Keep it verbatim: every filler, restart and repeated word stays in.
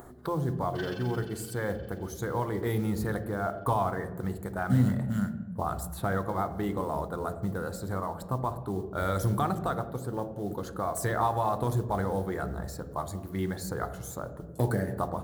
tosi paljon juurikin se, että kun se oli ei niin selkeä kaari, että mihinkä tää menee, mm-hmm. vaan sit sai joka vähän viikolla otella, että mitä tässä seuraavaksi tapahtuu. Öö, sun kannattaa katsoa sen loppuun, koska se avaa tosi paljon ovia näissä, varsinkin viimeisessä jaksossa, että okay. tapahtuu.